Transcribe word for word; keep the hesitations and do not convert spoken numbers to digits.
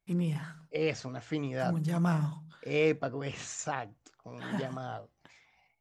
Afinidad, Es una como afinidad. un llamado. Epa, co- exacto, como un llamado.